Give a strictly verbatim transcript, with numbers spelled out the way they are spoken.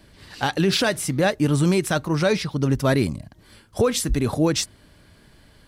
А лишать себя и, разумеется, окружающих удовлетворения. Хочется — перехочется.